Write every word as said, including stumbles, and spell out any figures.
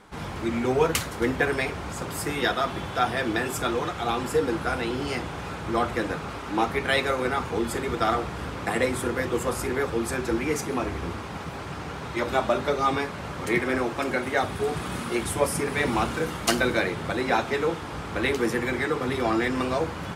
Lower winter में सबसे ज़्यादा बिकता है मेंस का लोअर, आराम से मिलता नहीं है लॉट के अंदर। मार्केट ट्राई करोगे ना, होलसेल ही बता रहा हूँ, ढाई ढाई सौ रुपये दो सौ अस्सी रुपये होलसेल चल रही है इसकी मार्केट में। ये अपना बल्क का काम है, रेट मैंने ओपन कर दिया आपको एक सौ अस्सी रुपये मात्र बंडल का रेट। भले ही आके लो, भले ही विजिट करके लो, भले ही ऑनलाइन मंगाओ,